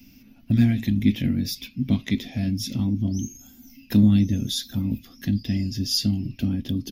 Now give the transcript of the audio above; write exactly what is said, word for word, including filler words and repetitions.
American guitarist Buckethead's album "Kaleidosculp" contains a song titled